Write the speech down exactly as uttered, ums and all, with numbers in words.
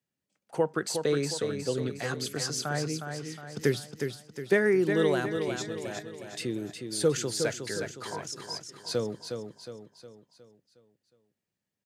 corporate, corporate space, space or building new apps for society, society. But there's but there's there's very, very little application of that to, to social sector causes. So so so so so so.